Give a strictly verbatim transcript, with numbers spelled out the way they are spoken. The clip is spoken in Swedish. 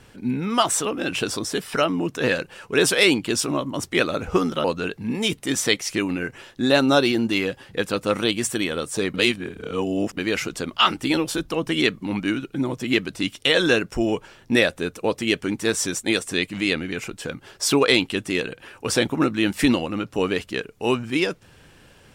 Massor av människor som ser fram emot det här. Och det är så enkelt som att man spelar hundra rader, nittiosex kronor, lämnar in det efter att ha registrerat sig med, med V sjuttiofem. Antingen hos ett A T G-ombud, en A T G-butik, eller på nätet a t g punkt se snedstreck v m v sjuttiofem. Så enkelt är det. Och sen kommer det bli en final om ett par veckor. Och vet